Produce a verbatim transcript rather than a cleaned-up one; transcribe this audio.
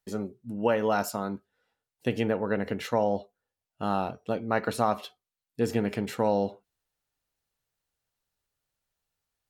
and way less on thinking that we're going to control, uh, like Microsoft is going to control